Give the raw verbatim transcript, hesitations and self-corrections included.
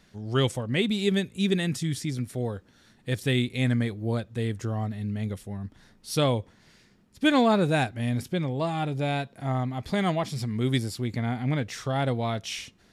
real far. Maybe even even into season four if they animate what they've drawn in manga form. So it's been a lot of that, man. It's been a lot of that. Um, I plan on watching some movies this week, and I, I'm going to try to watch